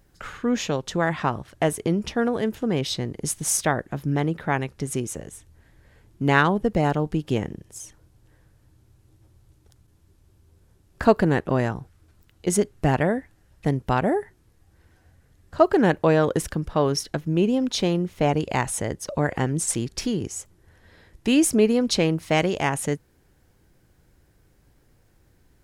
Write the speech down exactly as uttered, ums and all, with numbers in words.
crucial to our health, as internal inflammation is the start of many chronic diseases. Now the battle begins. Coconut oil. Is it better than butter? Coconut oil is composed of medium-chain fatty acids, or M C Ts. These medium-chain fatty acids